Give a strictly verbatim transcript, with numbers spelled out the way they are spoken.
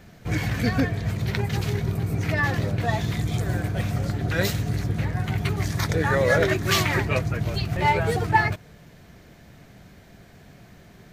There you go, right?